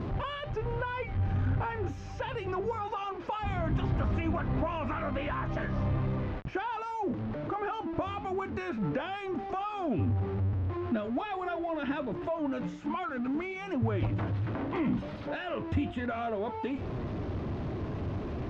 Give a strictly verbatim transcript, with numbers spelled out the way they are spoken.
Ah, tonight, I'm setting the world on fire just to see what crawls out of the ashes. Shallow, come help Papa with this dang phone. Now, why would I want to have a phone that's smarter than me anyway? Mm, that'll teach it how to update.